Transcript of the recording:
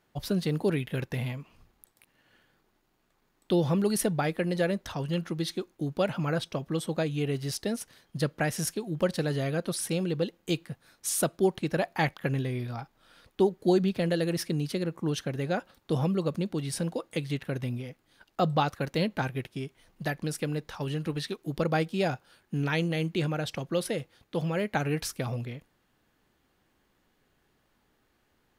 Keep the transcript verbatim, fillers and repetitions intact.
Option chain को read करते हैं। तो हम लोग इसे बाय करने जा रहे हैं थाउजेंड रुपीज़ के ऊपर। हमारा स्टॉप लॉस होगा ये रेजिस्टेंस। जब प्राइसेस के ऊपर चला जाएगा तो सेम लेवल एक सपोर्ट की तरह एक्ट करने लगेगा। तो कोई भी कैंडल अगर इसके नीचे अगर क्लोज कर देगा तो हम लोग अपनी पोजीशन को एग्जिट कर देंगे। अब बात करते हैं टारगेट की। दैट मीन्स कि हमने थाउजेंड रुपीज़ के ऊपर बाय किया, नाइन नाइन्टी हमारा स्टॉप लॉस है, तो हमारे टारगेट्स क्या होंगे।